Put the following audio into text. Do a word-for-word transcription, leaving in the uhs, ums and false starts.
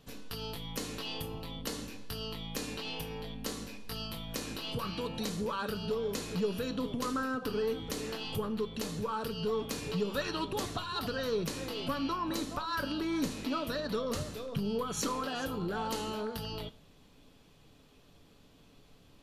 Quando ti guardo io vedo tua madre, quando ti guardo io vedo tuo padre, quando mi parli io vedo tua sorella.